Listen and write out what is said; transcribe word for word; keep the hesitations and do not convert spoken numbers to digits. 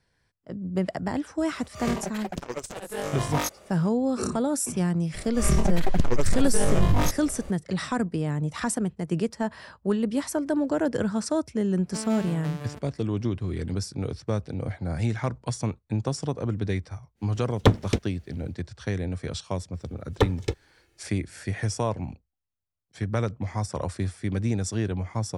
بيبقى بألف واحد في ثلاث ساعات. بالظبط. فهو خلاص يعني خلص خلص خلصت نت- الحرب، يعني اتحسمت نتيجتها، واللي بيحصل ده مجرد إرهاصات للانتصار يعني. إثبات للوجود هو يعني، بس إنه إثبات إنه إحنا هي الحرب أصلا انتصرت قبل بدايتها. مجرد التخطيط إنه أنت تتخيل إنه في أشخاص مثلا قادرين في في حصار في بلد محاصر أو في في مدينة صغيرة محاصرة